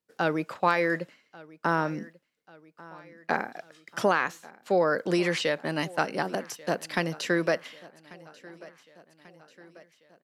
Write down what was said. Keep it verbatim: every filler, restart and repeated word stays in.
a required, um, uh, class for leadership. And I thought, yeah, that's, that's kind of true, but